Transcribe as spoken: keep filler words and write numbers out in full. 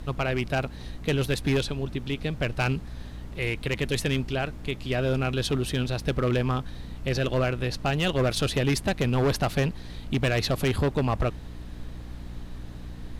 no para evitar que els despidos se multipliquen. Per tant, eh, crec que tots tenim clar que qui ha de donar-li solucions a aquest problema és el govern d'Espanya, el govern socialista, que no ho està fent, i per això Feijóo com a pro...